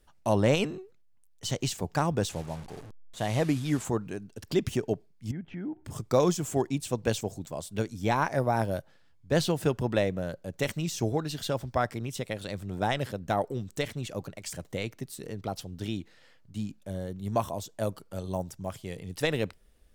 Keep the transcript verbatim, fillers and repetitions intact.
Alleen, zij is vocaal best wel wankel. Zij hebben hier voor de, het clipje op YouTube gekozen voor iets wat best wel goed was. De, ja, er waren best wel veel problemen uh, technisch. Ze hoorde zichzelf een paar keer niet. Zij kreeg als een van de weinigen daarom technisch ook een extra take. Dit in plaats van drie. Die, uh, je mag als elk uh, land mag je in de tweede rep